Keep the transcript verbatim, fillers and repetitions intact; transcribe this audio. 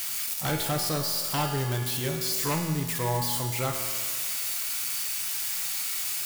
Althusser's argument here strongly draws from Jacques